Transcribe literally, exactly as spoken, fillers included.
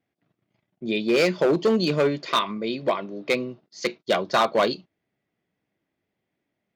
爺爺好鍾意去潭尾環湖徑食油炸鬼